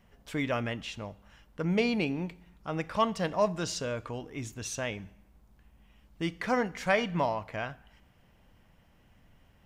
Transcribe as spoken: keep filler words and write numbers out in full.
three-dimensional. The meaning and the content of the circle is the same. The current trade marker